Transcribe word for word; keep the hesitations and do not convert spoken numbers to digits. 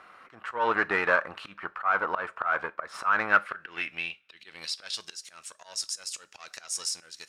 control of your data and keep your private life private by signing up for Delete Me. They're giving a special discount for all Success Story podcast listeners. Get